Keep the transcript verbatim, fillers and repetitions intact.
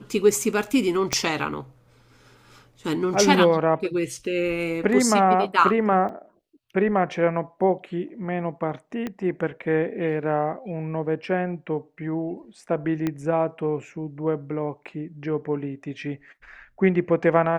tutti questi partiti non c'erano, cioè non c'erano Allora, tutte queste prima, possibilità. prima, prima c'erano pochi meno partiti perché era un Novecento più stabilizzato su due blocchi geopolitici, quindi poteva